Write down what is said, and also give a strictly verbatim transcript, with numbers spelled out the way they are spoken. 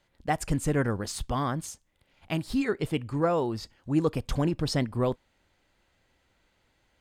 That's considered a response. And here, if it grows, we look at twenty percent growth.